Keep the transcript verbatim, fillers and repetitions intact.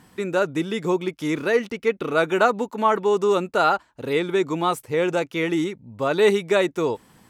ಇಂದ ದಿಲ್ಲಿಗ್ ಹೋಗ್ಲಿಕ್ಕಿ rail ticket ರಗಡ book ಮಾಡ್ಬೋದು ಅಂತ ರೈಲ್ವೆ ಗುಮಾಸ್ತ್ ಹೇಳ್ದಾಗ್ ಕೇಳಿ ಬಲೇ ಹಿಗ್ಗಾಯ್ತು.